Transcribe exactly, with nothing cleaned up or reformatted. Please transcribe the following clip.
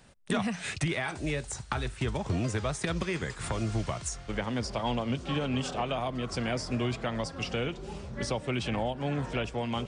Ja, die ernten jetzt alle vier Wochen. Sebastian Brebeck von Wubatz. Wir haben jetzt dreihundert Mitglieder. Nicht alle haben jetzt im ersten Durchgang was bestellt. Ist auch völlig in Ordnung. Vielleicht wollen manche